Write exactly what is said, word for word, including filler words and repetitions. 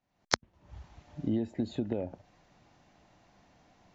если сюда